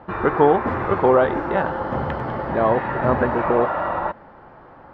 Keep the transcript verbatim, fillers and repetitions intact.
We're cool. We're cool, right? Yeah. No, I don't think we're cool.